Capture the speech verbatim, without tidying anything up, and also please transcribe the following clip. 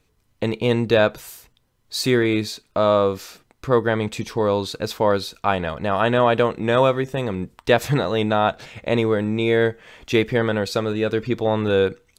an in-depth series of programming tutorials as far as I know. Now, I know I don't know everything. I'm definitely not anywhere near Jay Pearman or some of the other people on the